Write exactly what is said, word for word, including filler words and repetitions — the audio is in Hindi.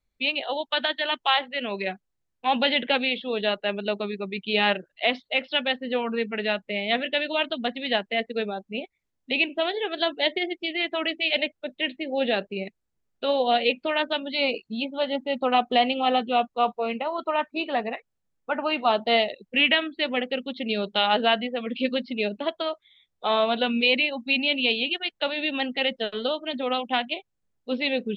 पियेंगे, और वो पता चला पांच दिन हो गया। वहां बजट का भी इशू हो जाता है, मतलब कभी कभी कि यार एक्स्ट्रा पैसे जोड़ने पड़ जाते हैं, या फिर कभी कभार तो बच भी जाते हैं, ऐसी कोई बात नहीं है। लेकिन समझ रहे हो, मतलब ऐसी ऐसी चीजें थोड़ी सी अनएक्सपेक्टेड सी हो जाती है। तो अ, एक थोड़ा सा मुझे इस वजह से थोड़ा प्लानिंग वाला जो आपका पॉइंट है वो थोड़ा ठीक लग रहा है। बट वही बात है, फ्रीडम से बढ़कर कुछ नहीं होता, आजादी से बढ़ के कुछ नहीं होता। तो अ, मतलब मेरी ओपिनियन यही है कि भाई कभी भी मन करे चल दो अपना जोड़ा उठा के, उसी में खुश